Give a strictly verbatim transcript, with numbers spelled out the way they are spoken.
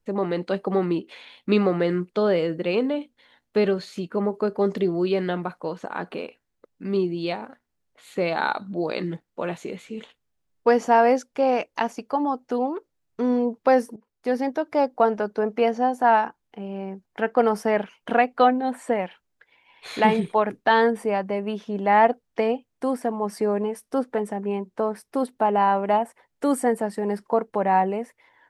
ese momento es como mi, mi momento de drene, pero sí como que contribuyen ambas cosas a que mi día sea bueno, por así decirlo. Pues sabes que así como tú, mm, pues yo siento que cuando tú empiezas a eh, reconocer, reconocer la importancia de vigilarte tus emociones, tus pensamientos, tus palabras, tus sensaciones corporales,